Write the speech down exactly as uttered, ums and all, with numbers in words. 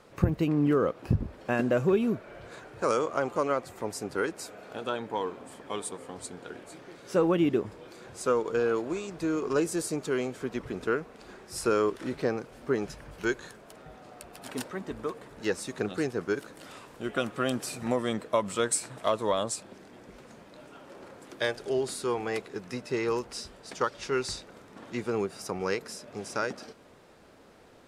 Printing Europe. And uh, who are you? Hello, I'm Konrad from Sinterit. And I'm Paul, also from Sinterit. So what do you do? So uh, we do laser sintering three D printer. So you can print book. You can print a book? Yes, you can yes. print a book. You can print moving objects at once. And also make detailed structures, even with some legs inside.